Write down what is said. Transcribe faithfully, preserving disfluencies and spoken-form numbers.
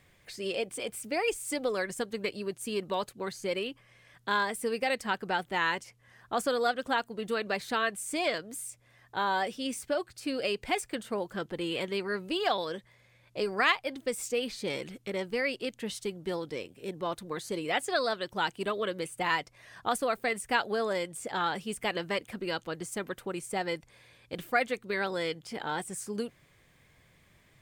Actually, it's it's very similar to something that you would see in Baltimore City. Uh, so we got to talk about that. Also at eleven o'clock, we'll be joined by Sean Sims. Uh, he spoke to a pest control company, and they revealed a rat infestation in a very interesting building in Baltimore City. That's at eleven o'clock. You don't want to miss that. Also, our friend Scott Willens, uh, he's got an event coming up on December twenty-seventh in Frederick, Maryland. Uh, it's a salute